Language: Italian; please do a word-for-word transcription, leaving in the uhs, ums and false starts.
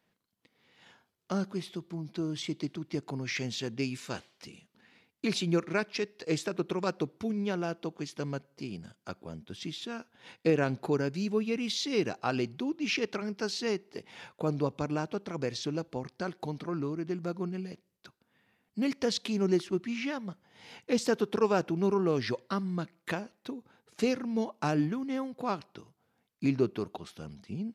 A questo punto siete tutti a conoscenza dei fatti. Il signor Ratchet è stato trovato pugnalato questa mattina. A quanto si sa, era ancora vivo ieri sera alle dodici e trentasette, quando ha parlato attraverso la porta al controllore del vagone letto. Nel taschino del suo pigiama è stato trovato un orologio ammaccato fermo all'una e un quarto. Il dottor Constantin